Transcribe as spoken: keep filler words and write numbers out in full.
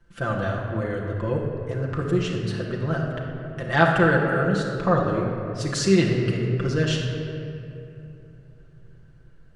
found out where the boat and the provisions had been left, and after an earnest parley, succeeded in getting possession.